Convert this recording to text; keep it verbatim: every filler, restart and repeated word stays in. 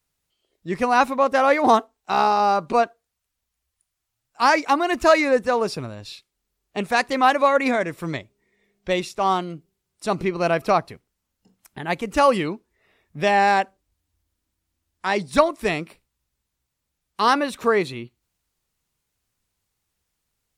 You can laugh about that all you want, uh, but I, I'm going to tell you that they'll listen to this. In fact, they might have already heard it from me, based on some people that I've talked to. And I can tell you that I don't think I'm as crazy